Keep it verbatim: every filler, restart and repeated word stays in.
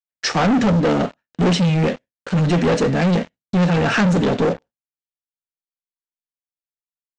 传统的流行音乐可能就比较简单一点，因为它的汉字比较多。